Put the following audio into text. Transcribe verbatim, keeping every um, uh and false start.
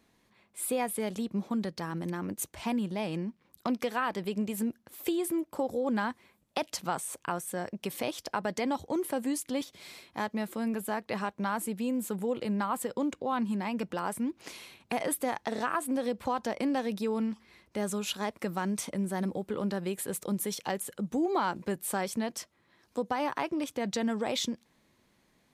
sehr, sehr lieben Hundedame namens Penny Lane. Und gerade wegen diesem fiesen Corona etwas außer Gefecht, aber dennoch unverwüstlich. Er hat mir vorhin gesagt, er hat Nasi Wien sowohl in Nase und Ohren hineingeblasen. Er ist der rasende Reporter in der Region, der so schreibgewandt in seinem Opel unterwegs ist und sich als Boomer bezeichnet, wobei er eigentlich der Generation